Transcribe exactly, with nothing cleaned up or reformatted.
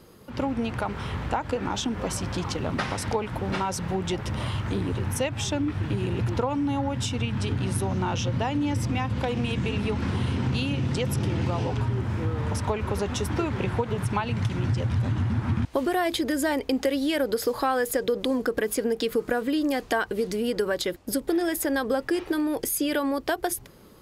Сотрудникам, так и нашим посетителям, поскольку у нас будет и ресепшн, и электронные очереди, и зона ожидания с мягкой мебелью, и детский уголок, поскольку зачастую приходят с маленькими детками. Обираючи дизайн інтер'єру, дослухалися до думки працівників управління та відвідувачів. Зупинилися на блакитному, сірому та пастельному